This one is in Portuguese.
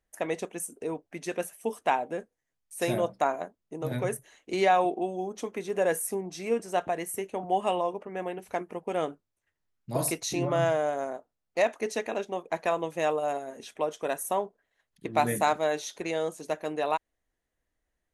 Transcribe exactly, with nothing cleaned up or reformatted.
Basicamente, eu, preci- eu pedia pra ser furtada, sem Certo. notar, e não É. coisa. E a- o último pedido era: se um dia eu desaparecer, que eu morra logo pra minha mãe não ficar me procurando. Porque Nossa, que tinha pior. uma. É porque tinha aquelas no- aquela novela Explode Coração, que Eu lembro. passava as crianças da Candelária.